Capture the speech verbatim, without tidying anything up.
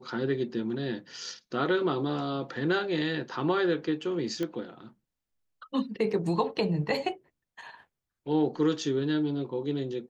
가야 되기 때문에 나름 아마 배낭에 담아야 될 게 좀 있을 거야. 되게 무겁겠는데? 어, 그렇지. 왜냐면은 거기는 이제